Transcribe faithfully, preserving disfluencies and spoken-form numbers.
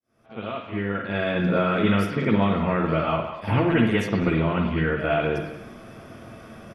it up here, and uh, you know, I was thinking long and hard about how we're going to get somebody on here that is